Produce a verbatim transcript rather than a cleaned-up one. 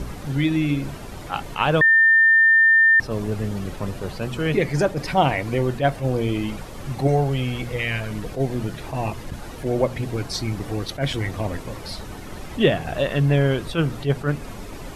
really, I, I don't. So living in the twenty-first century. Yeah, because at the time they were definitely gory and over the top for what people had seen before, especially in comic books. Yeah, and they're sort of different